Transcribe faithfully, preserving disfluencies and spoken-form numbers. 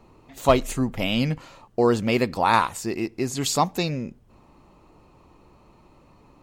fight through pain or is made of glass? Is there something